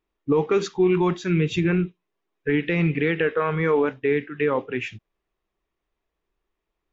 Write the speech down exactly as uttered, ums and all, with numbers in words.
Local school boards in Michigan retain great autonomy over day-to-day operations.